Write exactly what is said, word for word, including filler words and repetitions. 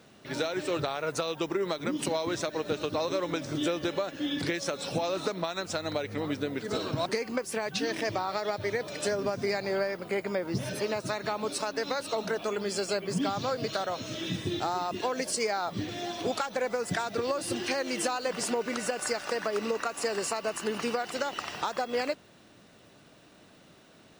ის არის სწორედ არაძალადობრივი, მაგრამ მწვავე საპროტესტო ტალღა, რომელიც გრძელდება დღესაც ხვალას და მანამ სანამ არ იქნება მიზნები მიღწეული. გეგმებს რაც შეეხება აღარ ვაპირებთ გრძელვადიანი გეგმების წინასწარ გამოცხადებას კონკრეტული მიზეზების გამო, იმიტომ რომ პოლიცია უკადრებელს კადრულობს, მთელი ძალების მობილიზაცია ხდება იმ ლოკაციაზე, სადაც მივდივართ და ადამიანები